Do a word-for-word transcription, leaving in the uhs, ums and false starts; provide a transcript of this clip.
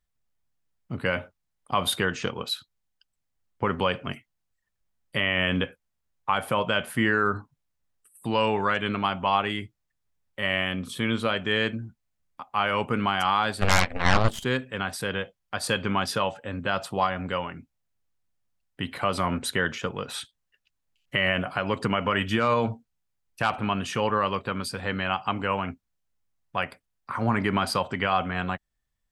Okay. I was scared shitless, put it blatantly. And I felt that fear flow right into my body. And as soon as I did, I opened my eyes and I acknowledged it. And I said it, I said to myself, and that's why I'm going, because I'm scared shitless. And I looked at my buddy Joe, tapped him on the shoulder. I looked at him and said, hey man, I'm going. Like, I want to give myself to God, man. Like,